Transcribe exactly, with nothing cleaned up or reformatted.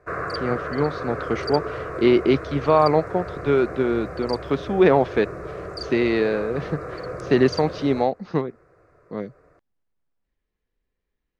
qui influence notre choix et, et qui va à l'encontre de, de, de notre souhait en fait. C'est euh, c'est les sentiments. Oui. Ouais.